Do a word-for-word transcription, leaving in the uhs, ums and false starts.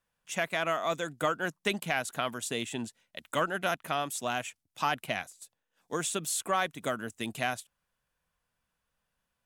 Check out our other Gartner ThinkCast conversations at Gartner.com slash podcasts or subscribe to Gartner ThinkCast